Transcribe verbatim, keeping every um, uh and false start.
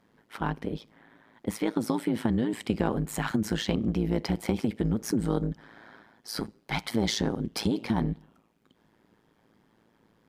fragte ich. »Es wäre so viel vernünftiger, uns Sachen zu schenken, die wir tatsächlich benutzen würden. So Bettwäsche und Teekannen.«